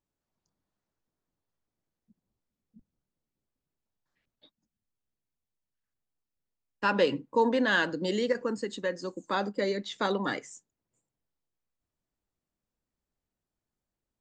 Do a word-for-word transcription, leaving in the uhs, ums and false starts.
Tá bem, combinado. Me liga quando você estiver desocupado, que aí eu te falo mais.